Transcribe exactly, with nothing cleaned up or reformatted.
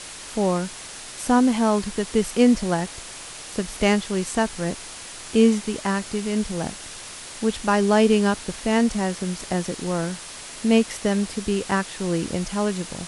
For some held that this intellect, substantially separate, is the active intellect, which by lighting up the phantasms as it were, makes them to be actually intelligible.